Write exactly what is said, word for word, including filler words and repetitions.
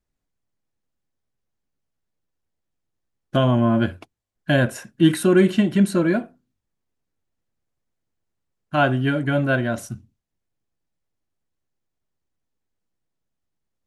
Tamam abi. Evet. İlk soruyu kim, kim soruyor? Hadi gö- gönder gelsin.